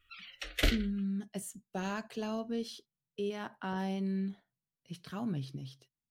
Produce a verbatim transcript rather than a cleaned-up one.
Mm, Es war, glaube ich, eher ein, ich traue mich nicht.